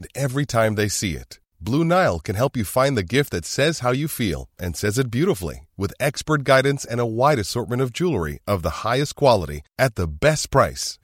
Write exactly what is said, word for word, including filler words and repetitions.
every time they see it. Blue Nile can help you find the gift that says how you feel and says it beautifully, with expert guidance and a wide assortment of jewelry of the highest quality at the best price.